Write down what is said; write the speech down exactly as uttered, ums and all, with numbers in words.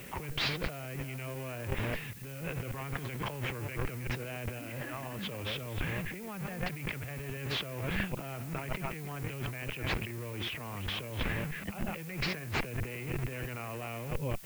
quips, uh, you know, uh, the, the Broncos and Colts were victim to that uh, also. So they want that to be competitive. So um, I think they want those matchups to be really strong. So uh, it makes sense that they, they're going to allow